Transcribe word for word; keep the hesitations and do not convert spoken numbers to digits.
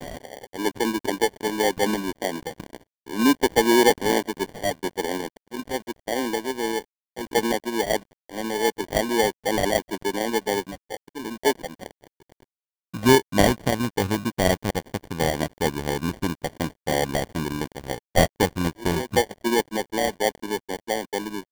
elección de Germany Center. Ini tasawurat hai ki tisab de rahe hain इनका कुछ time लगेगा इन करने के लिए आज हमें वो खुशहाली और कल हालात की दुनिया में दर्द मत लेकिन इनको करना जो नाइट साहब ने पहले भी कहा था सबसे बड़ा मसला जो है मुस्लिम पर्सन का लाश मिलने का है आपका समझते हैं सीरियस मसला है बहुत सीरियस मसला है